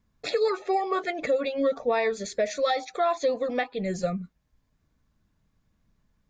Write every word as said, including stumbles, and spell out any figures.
Pure form of encoding requires a specialized crossover mechanism.